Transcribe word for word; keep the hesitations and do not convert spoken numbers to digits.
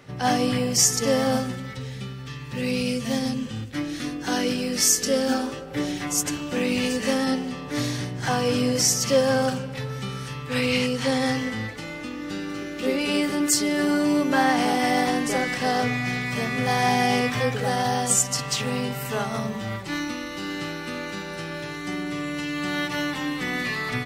Are you still breathing? Are you still, still breathing? Are you still breathing? Breathe into my hands, I'll cup them like a glass to drink from.